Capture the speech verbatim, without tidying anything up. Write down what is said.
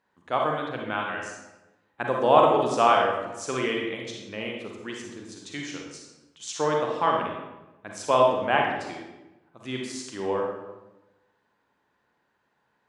government and manners, and the laudable desire of conciliating ancient names with recent institutions destroyed the harmony and swelled the magnitude of the obscure